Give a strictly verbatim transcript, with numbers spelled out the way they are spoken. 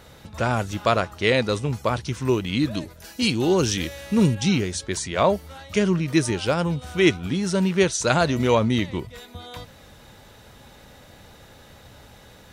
Saltar de paraquedas num parque florido. E hoje, num dia especial, quero lhe desejar um feliz aniversário, meu amigo.